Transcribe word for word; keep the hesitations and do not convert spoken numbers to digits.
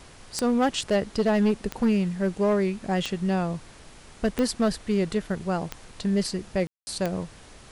So much that, did I meet the Queen, her glory I should know. But this must be a different wealth, to miss it beggars so.